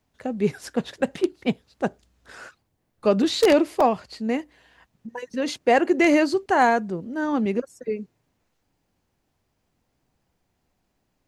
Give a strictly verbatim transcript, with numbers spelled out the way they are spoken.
Cabeça, que eu acho que da pimenta. Por causa do cheiro forte, né? Mas eu espero que dê resultado. Não, amiga, eu sei.